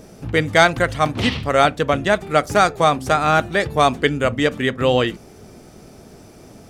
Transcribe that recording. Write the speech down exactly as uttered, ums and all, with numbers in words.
เป็นการกระทำผิดพระราชบัญญัติรักษาความสะอาดและความเป็นระเบียบเรียบร้อย